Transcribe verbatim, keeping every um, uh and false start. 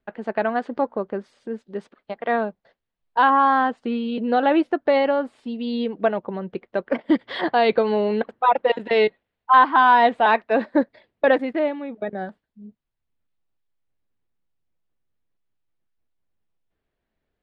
la que sacaron hace poco, que es, es de España, creo. Ah, sí, no la he visto, pero sí vi, bueno, como en TikTok, hay como unas partes de, ajá, exacto, pero sí se ve muy buena.